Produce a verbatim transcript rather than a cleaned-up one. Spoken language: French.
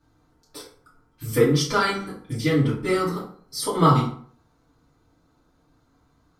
Weinstein vient de perdre son mari.